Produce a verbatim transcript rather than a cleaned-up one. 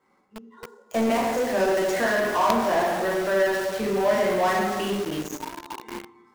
In Mexico, the term "onza" refers to more than one species.